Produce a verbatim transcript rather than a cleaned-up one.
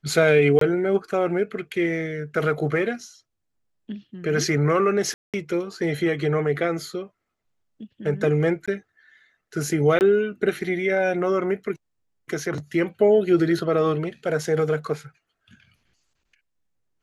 O sea, igual me gusta dormir porque te recuperas, pero Ujú, si no lo necesito, significa que no me canso ujú. mentalmente. Entonces igual preferiría no dormir porque hay que hacer tiempo que utilizo para dormir para hacer otras cosas.